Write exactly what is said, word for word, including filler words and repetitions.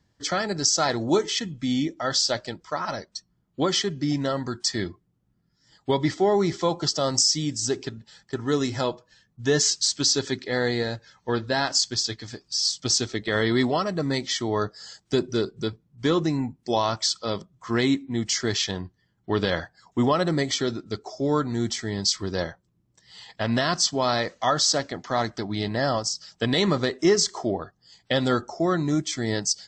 trying to decide what should be our second product. What should be number two? Well, before we focused on seeds that could, could really help this specific area or that specific specific area, we wanted to make sure that the, the building blocks of great nutrition were there. We wanted to make sure that the core nutrients were there. And that's why our second product that we announced, the name of it is Core. And there are core nutrients